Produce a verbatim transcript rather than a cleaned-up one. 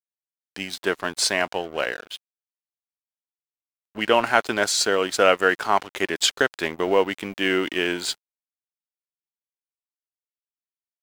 these different sample layers. We don't have to necessarily set up very complicated scripting, but what we can do is